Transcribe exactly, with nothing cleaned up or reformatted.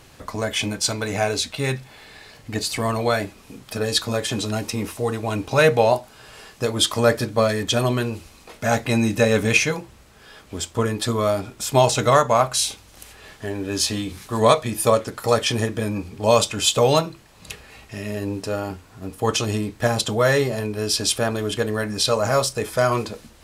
A collection that somebody had as a kid gets thrown away. Today's collection is a nineteen forty-one play ball that was collected by a gentleman back in the day of issue. Was put into a small cigar box, and as he grew up he thought the collection had been lost or stolen, and uh, unfortunately he passed away, and as his family was getting ready to sell the house, they found